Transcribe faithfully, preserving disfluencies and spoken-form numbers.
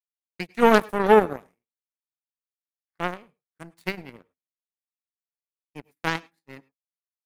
Be joyful always. Okay? Continue. Give thanks in